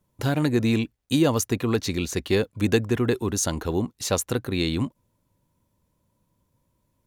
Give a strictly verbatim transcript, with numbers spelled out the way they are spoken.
സാധാരണഗതിയിൽ, ഈ അവസ്ഥയ്ക്കുള്ള ചികിത്സയ്ക്ക് വിദഗ്ധരുടെ ഒരു സംഘവും ശസ്ത്രക്രിയയും